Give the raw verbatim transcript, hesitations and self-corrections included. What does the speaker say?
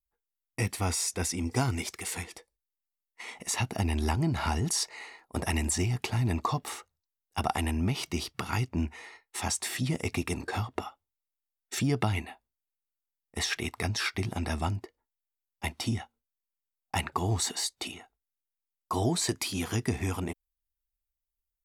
Etwas, das ihm gar nicht gefällt. Es hat einen langen Hals und einen sehr kleinen Kopf, aber einen mächtig breiten, fast viereckigen Körper. Vier Beine. Es steht ganz still an der Wand. Ein Tier. Ein großes Tier. Große Tiere gehören in